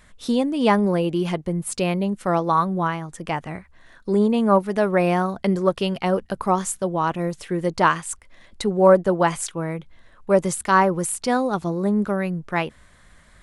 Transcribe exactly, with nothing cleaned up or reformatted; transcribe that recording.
He and the young lady had been standing for a long while together, leaning over the rail and looking out across the water through the dusk toward the westward, where the sky was still of a lingering bright.